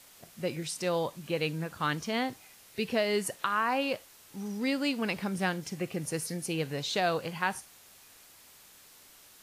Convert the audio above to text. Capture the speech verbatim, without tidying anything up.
that you're still getting the content, because I really, when it comes down to the consistency of the show, it has